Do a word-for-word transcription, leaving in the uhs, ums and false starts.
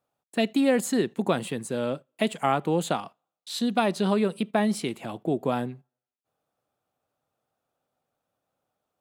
在第二次不管选择 H R 多少，失败之后用一般协调过关。